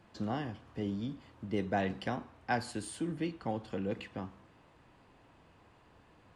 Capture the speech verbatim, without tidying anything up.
pays des Balkans à se soulever contre l'occupant.